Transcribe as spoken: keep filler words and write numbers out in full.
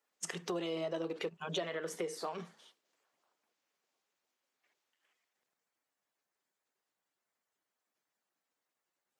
scrittore, dato che più o meno il genere è lo stesso?